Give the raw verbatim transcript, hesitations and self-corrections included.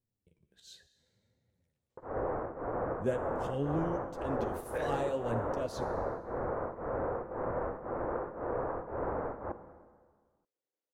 that pollute and defile and desecrate.